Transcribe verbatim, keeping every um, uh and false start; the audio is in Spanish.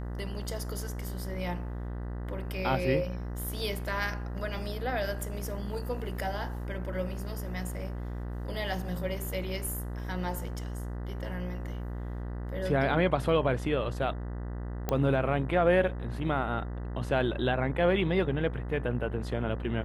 de muchas cosas que sucedían. Porque ¿Ah, sí? sí está, bueno, a mí la verdad se me hizo muy complicada, pero por lo mismo se me hace una de las mejores series jamás hechas, literalmente. Pero sí, a, a mí me pasó algo parecido, o sea, cuando la arranqué a ver, encima, o sea, la arranqué a ver y medio que no le presté tanta atención a los primeros